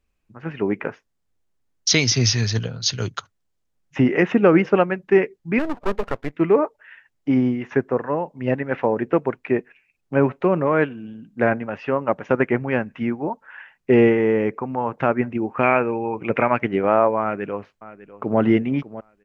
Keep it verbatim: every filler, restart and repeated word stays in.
No sé si lo ubicas. Sí, sí, sí, sí lo, sí lo ubico. Sí, ese lo vi solamente, vi unos cuantos capítulos y se tornó mi anime favorito porque me gustó, ¿no? El, la animación, a pesar de que es muy antiguo, eh, cómo estaba bien dibujado, la trama que llevaba, de los como alienígenas,